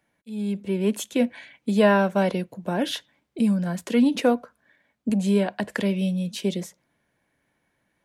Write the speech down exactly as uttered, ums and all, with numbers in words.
И приветики, я Варя Кубаш, и у нас тройничок, где откровение через